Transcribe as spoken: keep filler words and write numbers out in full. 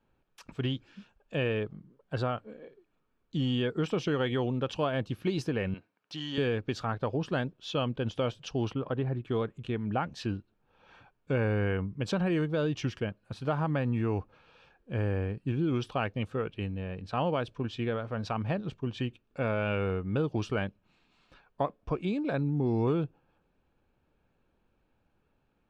Fordi øh, altså, i Østersøregionen, der tror jeg, at de fleste lande, de øh, betragter Rusland som den største trussel, og det har de gjort igennem lang tid. Øh, men sådan har det jo ikke været i Tyskland. Altså der har man jo øh, i vid udstrækning ført en, en samarbejdspolitik, i hvert fald en samhandelspolitik øh, med Rusland. Og på en eller anden måde